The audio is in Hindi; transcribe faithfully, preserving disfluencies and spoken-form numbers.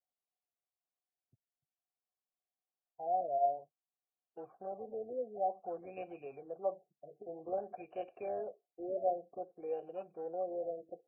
हाँ यार, उसने भी ले लिया, विराट कोहली ने भी ले लिया। मतलब इंडियन क्रिकेट के ए रैंक के प्लेयर, मतलब दोनों ए रैंक के